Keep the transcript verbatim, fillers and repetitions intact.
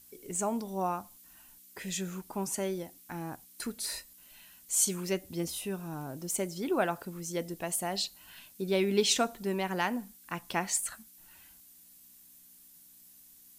endroits que je vous conseille à toutes, si vous êtes bien sûr de cette ville ou alors que vous y êtes de passage. Il y a eu l'échoppe de Merlan à Castres.